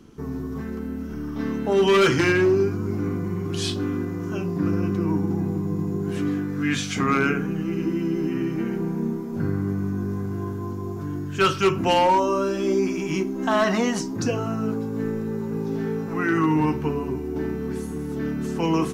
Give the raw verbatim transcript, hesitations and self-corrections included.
Over hills and meadows we stray, just a boy and his dad. We were both full of